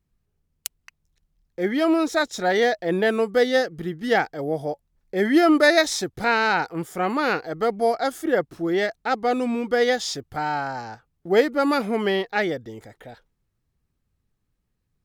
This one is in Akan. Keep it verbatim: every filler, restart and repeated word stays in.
Ewiem nsakyerɛeɛ ɛnnɛ no bɛyɛ biribi a ɛwɔ hɔ. Ewiem bɛyɛ hye paa a mframa a ɛbɛbɔ afiri apueeɛ aba no mu bɛyɛ hye paa. Wei bɛma home ayɛ den kakra.